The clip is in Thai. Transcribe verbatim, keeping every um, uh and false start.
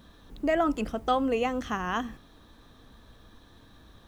ได้ลองกินข้าวต้มหรือยังคะ